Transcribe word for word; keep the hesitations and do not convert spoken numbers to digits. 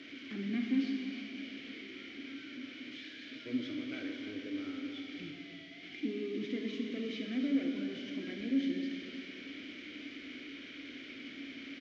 ¿Amenazas? Vamos a matar a estos demás. ¿Y usted resulta lesionado o alguno de sus compañeros?